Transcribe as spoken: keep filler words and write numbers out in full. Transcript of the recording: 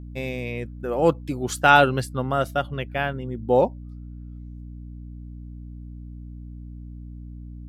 ε, ό,τι γουστάρουν μες στην ομάδα θα έχουν κάνει, μην πω.